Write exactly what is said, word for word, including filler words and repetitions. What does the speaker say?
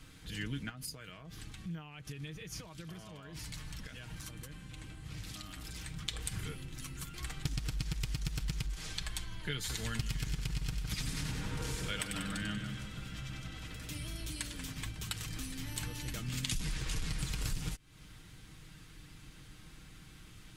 Did your loot not slide off? No, it didn't. It, it's still out there, but it's no worries. Okay. Yeah, it's all good. Uh, good. Could have sworn you slide on that ram.